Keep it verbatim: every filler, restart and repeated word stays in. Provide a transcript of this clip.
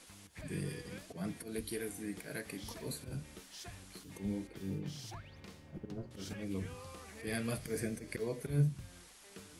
de cuánto le quieres dedicar a qué cosa. Supongo que algunas personas lo tienen más presente que otras.